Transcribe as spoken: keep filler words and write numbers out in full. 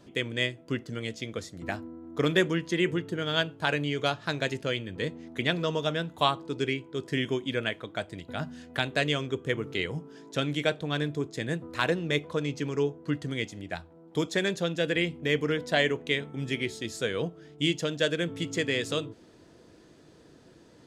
때문에 불투명해진 것입니다. 그런데 물질이 불투명한 다른 이유가 한 가지 더 있는데 그냥 넘어가면 과학도들이 또 들고 일어날 것 같으니까 간단히 언급해 볼게요. 전기가 통하는 도체는 다른 메커니즘으로 불투명해집니다. 도체는 전자들이 내부를 자유롭게 움직일 수 있어요. 이 전자들은 빛에 대해선